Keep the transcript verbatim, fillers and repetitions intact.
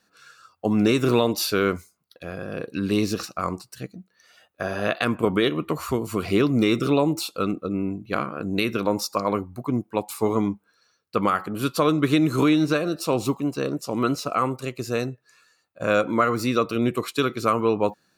om Nederlandse uh, lezers aan te trekken. Uh, en proberen we toch voor, voor heel Nederland een, een, ja, een Nederlandstalig boekenplatform te maken. Dus het zal in het begin groeien zijn, het zal zoeken zijn, het zal mensen aantrekken zijn. Uh, maar we zien dat er nu toch stilletjes aan wel wat